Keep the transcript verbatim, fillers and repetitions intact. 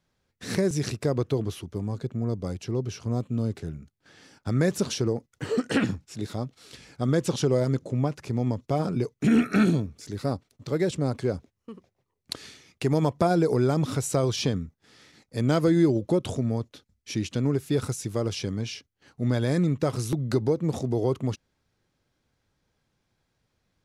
חזי חיכה בתור בסופרמרקט מול הבית שלו בשכונת נויקלן. המצח שלו, סליחה, המצח שלו היה מקומת כמו מפה, סליחה, מתרגש מהקריאה. כמו מפה לעולם חסר שם. עיניו היו ירוקות חומות שהשתנו לפי החשיבה לשמש, ומעליהן נמתח זוג גבות מחוברות כמו